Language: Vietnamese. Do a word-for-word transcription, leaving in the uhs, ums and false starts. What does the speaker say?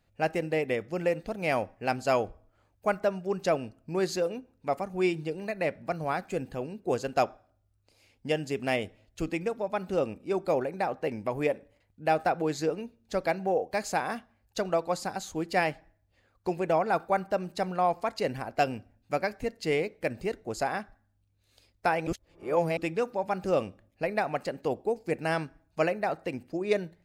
là tiền đề để vươn lên thoát nghèo, làm giàu, quan tâm vun trồng, nuôi dưỡng và phát huy những nét đẹp văn hóa truyền thống của dân tộc. Nhân dịp này, Chủ tịch nước Võ Văn Thưởng yêu cầu lãnh đạo tỉnh và huyện đào tạo bồi dưỡng cho cán bộ các xã, trong đó có xã Suối Chai. Cùng với đó là quan tâm chăm lo phát triển hạ tầng và các thiết chế cần thiết của xã. Tại Chủ tịch nước Võ Văn Thưởng, lãnh đạo Mặt trận Tổ quốc Việt Nam và lãnh đạo tỉnh Phú Yên